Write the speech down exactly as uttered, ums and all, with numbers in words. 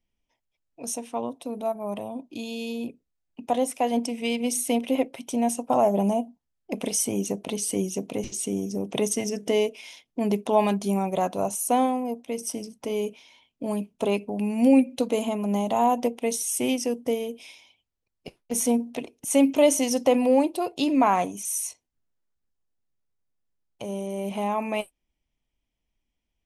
Você falou tudo agora. E parece que a gente vive sempre repetindo essa palavra, né? Eu preciso, eu preciso, eu preciso. Eu preciso ter um diploma de uma graduação, eu preciso ter um emprego muito bem remunerado, eu preciso ter. Eu sempre, sempre preciso ter muito e mais. É, realmente.